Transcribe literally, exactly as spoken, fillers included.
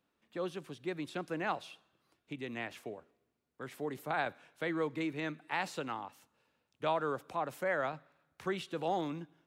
Joseph was giving something else he didn't ask for. Verse forty-five, Pharaoh gave him Asenath, daughter of Potiphera, priest of On,